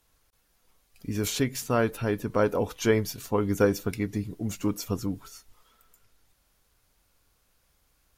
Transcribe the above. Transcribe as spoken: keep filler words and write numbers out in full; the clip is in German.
Dieses Schicksal teilte bald auch James infolge seines vergeblichen Umsturzversuchs.